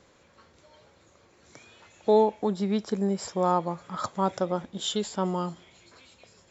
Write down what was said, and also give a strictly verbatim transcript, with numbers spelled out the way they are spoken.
о удивительный слава ахматова ищи сама